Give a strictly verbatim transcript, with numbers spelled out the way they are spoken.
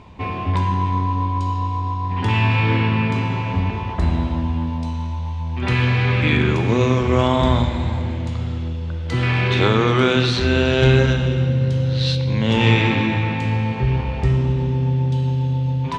You were wrong to resist me.